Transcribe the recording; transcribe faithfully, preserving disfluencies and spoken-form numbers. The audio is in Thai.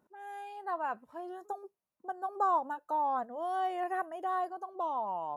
ไม่ แต่แบบ เฮ้ย มันต้อง มันต้องบอกมาก่อนเว้ย ถ้าทำไม่ได้ก็ต้องบอก